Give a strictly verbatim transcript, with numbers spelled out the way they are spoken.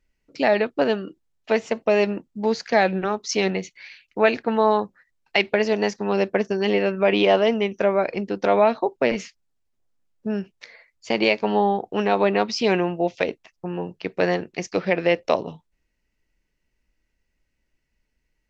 Claro, podem- pues se pueden buscar, ¿no? Opciones. Igual como hay personas como de personalidad variada en el traba- en tu trabajo, pues mm, sería como una buena opción un buffet, como que puedan escoger de todo.